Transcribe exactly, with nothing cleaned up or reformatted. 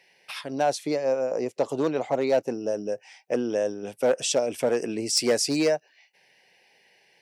الناس في يفتقدون الحريات ال ال ال الفر اللي هي السياسية.